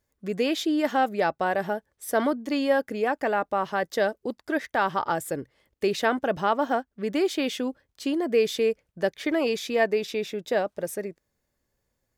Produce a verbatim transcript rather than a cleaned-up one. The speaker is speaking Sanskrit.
विदेशीयः व्यापारः, समुद्रीय क्रियाकलापाः च उत्कृष्टाः आसन्, तेषां प्रभावः विदेशेषु, चीनदेशे, दक्षिण एशियादेशेषु च प्रसरित्।